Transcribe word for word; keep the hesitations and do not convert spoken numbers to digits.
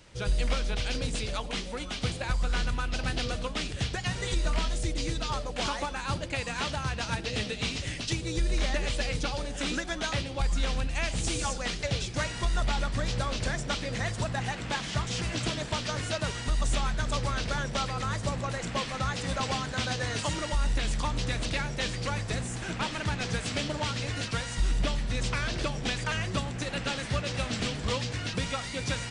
Inversion, enemy scene, are we free? Brings the alkaline, the man, the man, the mercury. The N, the E, the R, the C, the U, the R, the Y. Come on, the L, the K, the L, the I, the I, the N, the E. G, the U, the N, the S, the H, O, the T. Living the N, Y, T, O, and S. T, O, N, E. Straight from the Battle Creek, don't test, knocking heads. What the heck, back shot, shooting twenty-five guns, salute. Move aside, that's a rhyme, burn, verbalize, vocalize, vocalize, you don't want none of this. I'm gonna want test, come test, can't test, try test. I'm gonna manage this, me gonna want get this dress. Don't this, and don't mess, and don't take the gun, it's what it don't do, bro. Big up your chest.